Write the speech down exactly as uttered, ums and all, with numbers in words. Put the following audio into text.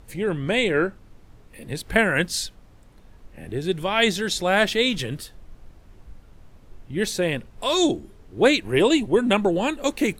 if you're a mayor and his parents and his advisor slash agent, you're saying, oh, wait, really? We're number one? Okay,